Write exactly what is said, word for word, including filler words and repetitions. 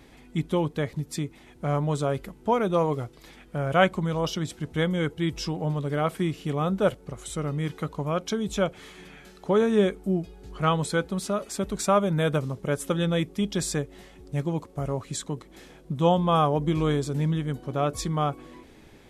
i to u tehnici uh, mozaika. Pored ovoga, Rajko Milošević pripremio je priču o monografiji Hilandar profesora Mirka Kovačevića, koja je u hramu Svetom Sa- Svetog Save nedavno predstavljena i tiče se njegovog parohijskog doma, obiluje zanimljivim podacima